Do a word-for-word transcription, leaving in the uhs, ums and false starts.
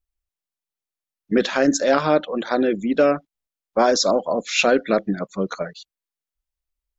Mit Heinz Erhardt und Hanne Wieder war es auch auf Schallplatten erfolgreich.